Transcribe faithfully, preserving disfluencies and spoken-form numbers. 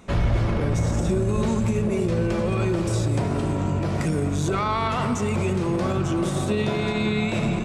You give me your loyalty, 'cause I'm taking the world, you'll see.